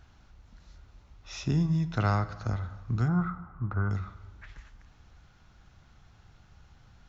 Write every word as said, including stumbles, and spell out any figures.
синий трактор дыр дыр